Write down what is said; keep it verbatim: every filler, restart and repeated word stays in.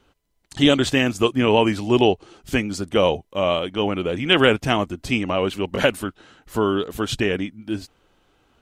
he understands the, you know, all these little things that go uh, go into that. He never had a talented team. I always feel bad for for for Stan. He, this,